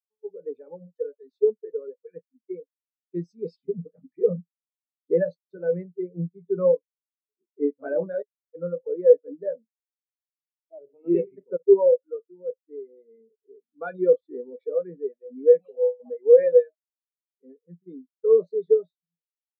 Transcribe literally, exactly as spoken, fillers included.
un poco le llamó mucho la atención, pero después le expliqué que él sigue siendo campeón, que era solamente un título eh, para una vez que no lo podía defender. Claro, y después lo tuvo, lo tuvo este, eh, varios eh, boxeadores de, de nivel como Mayweather, eh, en fin, todos ellos